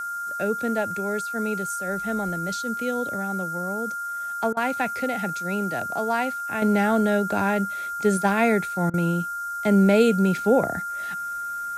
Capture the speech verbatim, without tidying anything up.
opened up doors for me to serve him on the mission field around the world, a life I couldn't have dreamed of, a life I now know God desired for me and made me for.